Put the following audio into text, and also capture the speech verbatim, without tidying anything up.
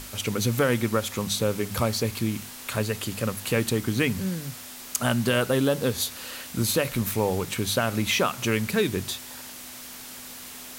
restaurant. It's a very good restaurant serving kaiseki, kaiseki kind of Kyoto cuisine. Mm. And uh, they lent us the second floor, which was sadly shut during COVID.